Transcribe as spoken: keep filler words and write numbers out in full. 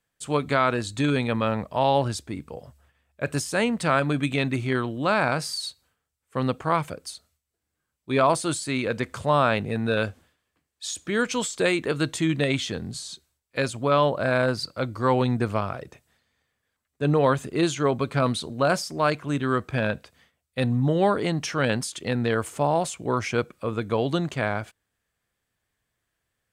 what God is doing among all his people. At the same time, we begin to hear less from the prophets. We also see a decline in the spiritual state of the two nations, as well as a growing divide. The north, Israel, becomes less likely to repent and more entrenched in their false worship of the golden calf